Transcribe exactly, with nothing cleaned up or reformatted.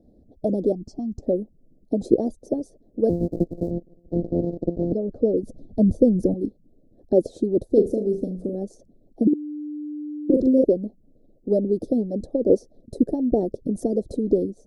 and again thanked her, and she asks us whether our clothes and things only, as she would fix everything for us, and would live in, when we came and told us to come back inside of two days.